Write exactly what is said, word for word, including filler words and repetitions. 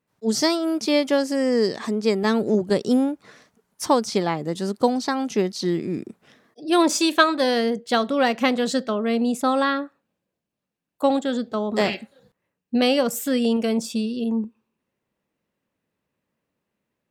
五声音阶就是很简单，五个音凑起来的就是宫商角徵羽。用西方的角度来看就是哆瑞咪嗦啦，宫就是哆嘛，对，没有四音跟七音。